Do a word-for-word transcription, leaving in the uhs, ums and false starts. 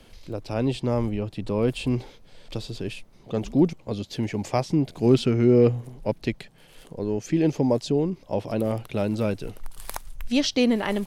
Die lateinischen Namen wie auch die deutschen, das ist echt ganz gut. Also ziemlich umfassend, Größe, Höhe, Optik, also viel Information auf einer kleinen Seite. Wir stehen in einem